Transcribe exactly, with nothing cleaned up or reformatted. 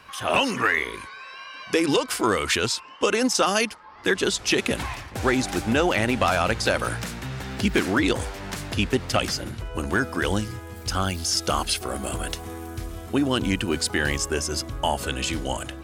hungry. They look ferocious, but inside, they're just chicken, raised with no antibiotics ever. Keep it real. Keep it Tyson. When we're grilling, time stops for a moment. We want you to experience this as often as you want.